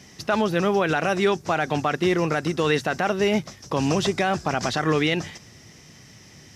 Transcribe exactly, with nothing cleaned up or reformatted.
Estamos de nuevo en la radio para compartir un ratito de esta tarde con música, para pasarlo bien.